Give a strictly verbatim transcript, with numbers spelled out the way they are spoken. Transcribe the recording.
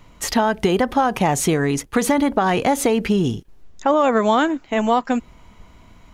Talk Data Podcast Series presented by S A P. Hello, everyone, and welcome